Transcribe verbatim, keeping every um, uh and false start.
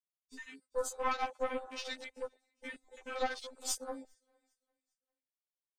Das war eine Bestätigung, die Überleitung ist